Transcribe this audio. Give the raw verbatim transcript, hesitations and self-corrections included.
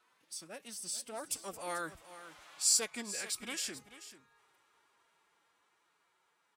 So that is the start of our second expedition.